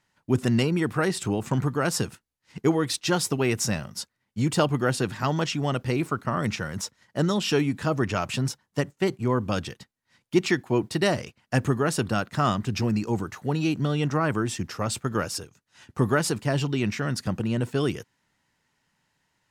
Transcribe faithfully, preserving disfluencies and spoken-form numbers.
with the Name Your Price tool from Progressive. It works just the way it sounds. You tell Progressive how much you want to pay for car insurance, and they'll show you coverage options that fit your budget. Get your quote today at Progressive dot com to join the over twenty-eight million drivers who trust Progressive. Progressive Casualty Insurance Company and Affiliates.